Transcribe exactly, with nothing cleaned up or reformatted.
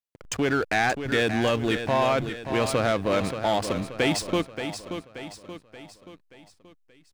Twitter at Dead Lovely Pod. We also have an awesome Facebook. Facebook. Facebook. Facebook. Facebook. Facebook.